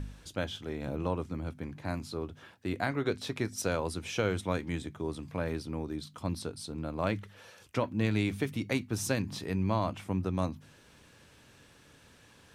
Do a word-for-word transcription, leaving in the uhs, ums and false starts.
especially. A lot of them have been cancelled. The aggregate ticket sales of shows like musicals and plays and all these concerts and the like dropped nearly fifty-eight percent in March from the month